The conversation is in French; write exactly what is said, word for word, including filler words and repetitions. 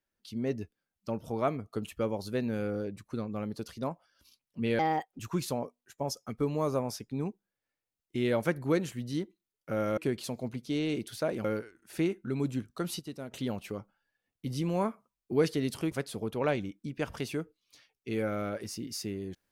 qui m'aident dans le programme, comme tu peux avoir Sven euh, du coup dans, dans la méthode Trident. Mais euh, du coup, ils sont, je pense, un peu moins avancés que nous. Et en fait, Gwen, je lui dis euh, que, qu'ils sont compliqués et tout ça. Et euh, fais le module comme si tu étais un client, tu vois. Et dis-moi où est-ce qu'il y a des trucs. En fait, ce retour-là, il est hyper précieux. Et, euh, et c'est, c'est,